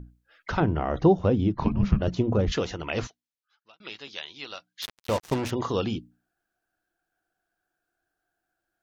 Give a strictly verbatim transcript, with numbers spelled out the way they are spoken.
看哪儿都怀疑可能是那精怪设下的埋伏，完美的演绎了要风声鹤唳